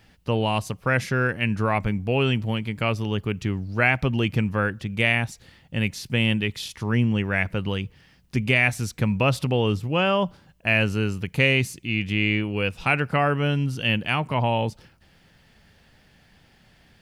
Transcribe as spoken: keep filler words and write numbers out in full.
The loss of pressure and dropping boiling point can cause the liquid to rapidly convert to gas and expand extremely rapidly. The gas is combustible as well, as is the case, for example with hydrocarbons and alcohols.